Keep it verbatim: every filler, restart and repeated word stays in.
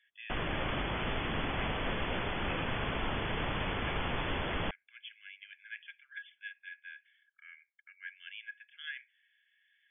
bunch of money into it, and then I took the rest of the, the, the um, my money, and at the time,